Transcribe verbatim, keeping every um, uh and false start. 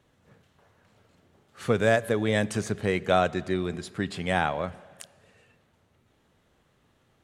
for that that we anticipate God to do in this preaching hour.